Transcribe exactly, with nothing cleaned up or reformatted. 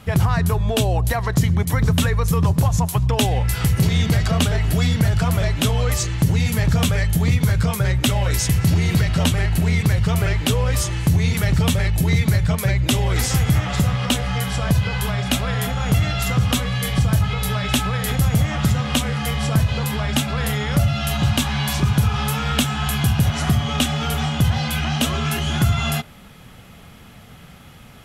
Can't hide no more. Guaranteed we bring the flavor so they'll bust off a door. We make a make, we make a make noise. We make a make, we make a make noise. We make a make, we make a make noise. We make a make, we make a make noise. Inside the place, please. Can I hear something inside the place, please? Can I hear something inside the place, please?